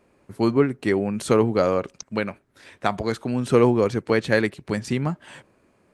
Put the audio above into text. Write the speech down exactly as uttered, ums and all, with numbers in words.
fútbol que un solo jugador, bueno, tampoco es como un solo jugador se puede echar el equipo encima,